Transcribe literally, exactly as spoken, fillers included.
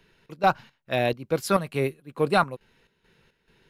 eh, di persone che, ricordiamolo,